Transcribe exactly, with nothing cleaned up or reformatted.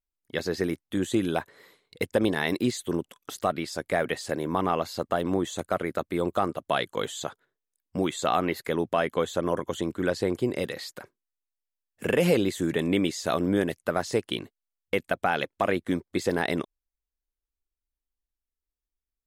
Ja se selittyy sillä, että minä en istunut stadissa käydessäni Manalassa tai muissa Karitapion kantapaikoissa. Muissa anniskelupaikoissa norkosin kyllä senkin edestä. Rehellisyyden nimissä on myönnettävä sekin, että päälle parikymppisenä en